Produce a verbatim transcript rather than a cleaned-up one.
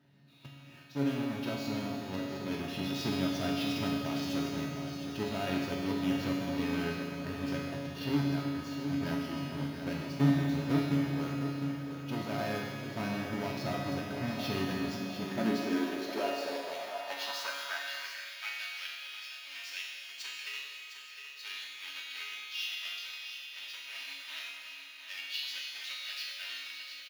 So then when Jessa, or later, she's just sitting outside, she's trying to process everything. Josiah is like looking himself in the mirror, and he's like, I can show you now, because you can actually bend his fingers and hurt people. Josiah finally, who walks out, he's like clean shaven, she cut his hair in his dress, and she steps back. He's like, it's okay, it's okay. So you go back there, and she hugs him, and he's like, why are you crying? And she's like, there's a price for everything.